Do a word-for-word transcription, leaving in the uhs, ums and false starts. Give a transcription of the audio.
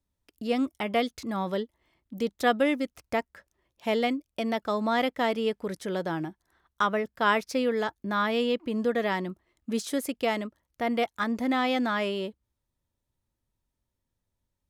young adult novel the trouble with tuck, Helen എന്ന കൗമാരക്കാരിയെക്കുറിച്ചുള്ളതാണ്, അവൾ കാഴ്ചയുള്ള നായയെ പിന്തുടരാനും വിശ്വസിക്കാനും തന്റെ അന്ധനായ നായയെ